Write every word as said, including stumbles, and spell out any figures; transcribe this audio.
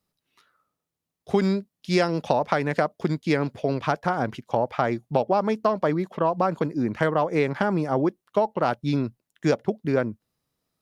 คุณเกียงขออภัยนะครับคุณเกียงพงษ์พัฒน์ถ้าอ่านผิดขออภัยบอกว่าไม่ต้องไปวิเคราะห์บ้านคนอื่นไทยเราเองห้ามมีอาวุธก็กราดยิงเกือบทุกเดือน